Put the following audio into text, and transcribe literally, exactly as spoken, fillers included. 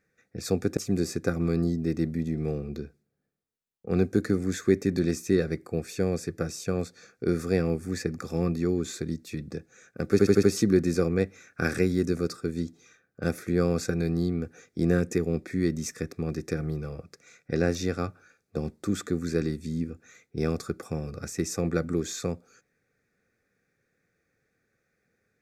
Elles sont peut-être victimes de cette harmonie des débuts du monde. On ne peut que vous souhaiter de laisser avec confiance et patience œuvrer en vous cette grandiose solitude, impossible désormais à rayer de votre vie, influence anonyme, ininterrompue et discrètement déterminante. Elle agira dans tout ce que vous allez vivre et entreprendre, assez semblable au sang